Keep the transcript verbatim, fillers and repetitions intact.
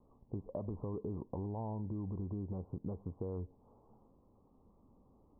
This episode is a long, dude, but it is necessary.